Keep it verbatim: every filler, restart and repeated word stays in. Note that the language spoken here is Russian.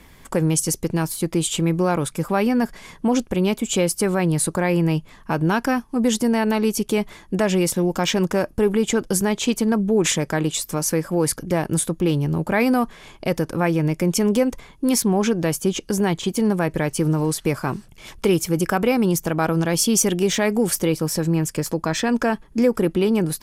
вместе с пятнадцатью тысячами белорусских военных может принять участие в войне с Украиной. Однако, убеждены аналитики, даже если Лукашенко привлечет значительно большее количество своих войск для наступления на Украину, этот военный контингент не сможет достичь значительного оперативного успеха. третьего декабря министр обороны России Сергей Шойгу встретился в Минске с Лукашенко для укрепления